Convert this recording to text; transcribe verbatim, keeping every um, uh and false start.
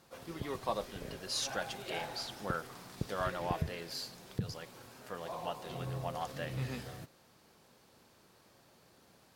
You, you were caught up into this stretch of games where there are no off days. It feels like for like a month there's only been one off day. Mm-hmm.